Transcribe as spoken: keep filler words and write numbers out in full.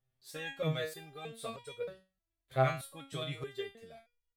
ସେ ଏକ machine gun ସହଯୋଗରେ ଫ୍ରାନ୍ସକୁ ଚୋରି ହୋଇ ଯାଇଥିଲା।